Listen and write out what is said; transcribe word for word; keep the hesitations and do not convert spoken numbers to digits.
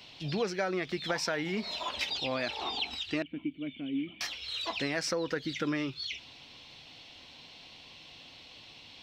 duas galinhas aqui que vai sair. Olha, tem essa aqui que vai sair. Tem essa outra aqui que também